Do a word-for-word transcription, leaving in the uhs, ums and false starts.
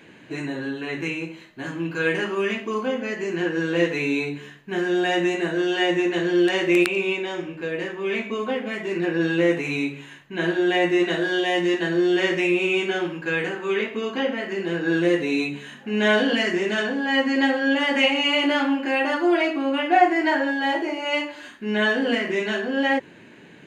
நல்லதே நம் கடவுளை புகழ்வது நல்லதே நல்லது நல்லது நல்லதே நம் கடவுளை புகழ்வது நல்லதே நல்லது நல்லது நல்லதே நம் கடவுளை புகழ்வது நல்லதே நல்லது நல்லது நல்லதே நம் கடவுளை புகழ்வது நல்லதே நல்லது நல்லது